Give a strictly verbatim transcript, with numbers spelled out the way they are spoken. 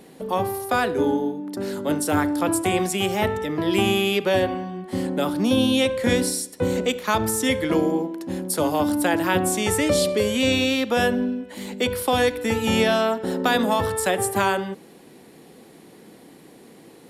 oft verlobt und sagt trotzdem, sie hätt im Leben noch nie geküsst, ich hab's ihr gelobt. Zur Hochzeit hat sie sich begeben, ich folgte ihr beim Hochzeitstanz.